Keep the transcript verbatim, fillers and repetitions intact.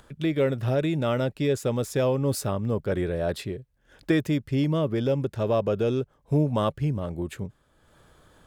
કેટલીક અણધારી નાણાકીય સમસ્યાઓનો સામનો કરી રહ્યા છીએ, તેથી ફીમાં વિલંબ થવા બદલ હું માફી માંગું છું.